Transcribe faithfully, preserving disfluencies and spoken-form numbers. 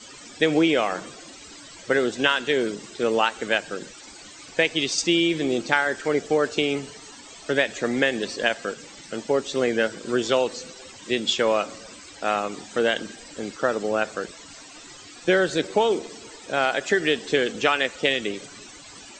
than we are, but it was not due to the lack of effort. Thank you to Steve and the entire twenty-four team for that tremendous effort. Unfortunately, the results didn't show up um, for that incredible effort. There's a quote uh, attributed to John F. Kennedy